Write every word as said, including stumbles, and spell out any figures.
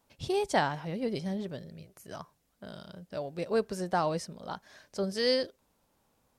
黑甲好像有点像日本人的名字哦，呃，对，我不我也不知道为什么啦。总之，